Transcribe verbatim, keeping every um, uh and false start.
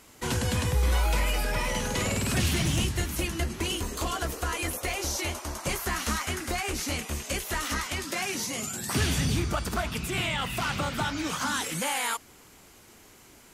Crimson Heat, about to break it down. Five alarm, you hot now.